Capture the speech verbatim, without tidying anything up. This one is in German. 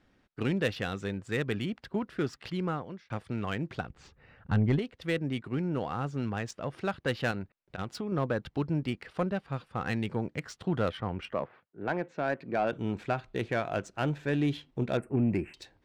Gründächer sind sehr beliebt, gut fürs Klima und schaffen neuen Platz. Angelegt werden die grünen Oasen meist auf Flachdächern. Dazu Norbert Buddendick von der Fachvereinigung Extruder Schaumstoff. Lange Zeit galten Flachdächer als anfällig und als undicht.